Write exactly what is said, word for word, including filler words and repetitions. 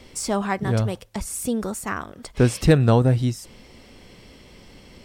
so hard not yeah. to make a single sound. Does Tim know that he's